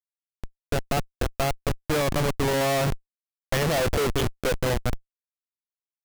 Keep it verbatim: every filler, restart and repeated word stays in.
有那么多美好的作品等我们